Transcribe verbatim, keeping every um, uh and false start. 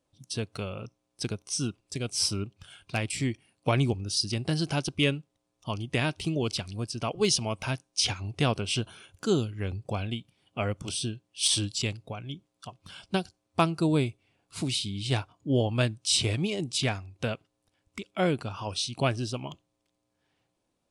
这个这个字这个词来去管理我们的时间。但是他这边好，你等一下听我讲，你会知道为什么他强调的是个人管理而不是时间管理。好，那帮各位复习一下我们前面讲的第二个好习惯是什么？